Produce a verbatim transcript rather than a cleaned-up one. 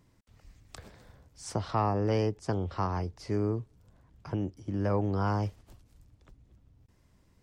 Sahal le canghai cu an i lo ngai.